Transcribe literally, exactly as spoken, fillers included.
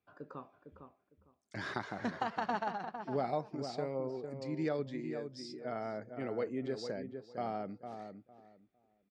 Good call. Good call. Good call. well, well, so, so D D L G, D D L G is, uh, you know, what you just said. Um, um,